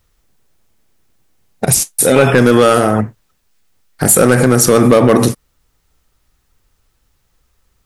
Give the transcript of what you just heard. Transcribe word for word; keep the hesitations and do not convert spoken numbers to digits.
أسألك أنا بقى هسألك أنا سؤال بقى برضو.